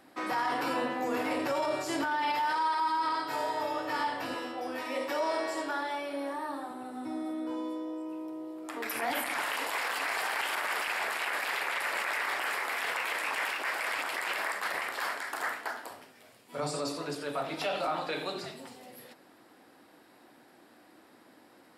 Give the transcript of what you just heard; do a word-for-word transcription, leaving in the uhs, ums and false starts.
나도 몰래도 주마야 너 나도 몰래도 주마야. 잘했어. Vreau să vă spun despre Patricia că anul trecut